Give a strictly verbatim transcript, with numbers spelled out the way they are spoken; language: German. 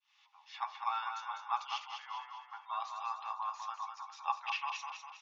Ich habe halt mein Mathestudium mit Master damals zweitausendsiebzehn abgeschlossen